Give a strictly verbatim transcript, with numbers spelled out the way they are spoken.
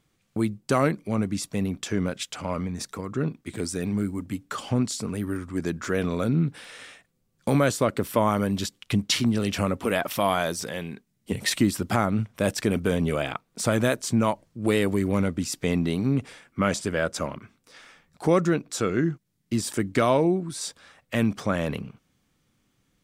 We don't want to be spending too much time in this quadrant because then we would be constantly riddled with adrenaline, almost like a fireman just continually trying to put out fires and, you know, excuse the pun, that's going to burn you out. So that's not where we want to be spending most of our time. Quadrant two is for goals and planning.